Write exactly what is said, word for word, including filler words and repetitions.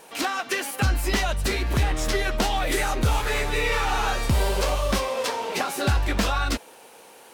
Klar distanziert, die Brettspielboys, wir haben dominiert. Kassel hat gebrannt.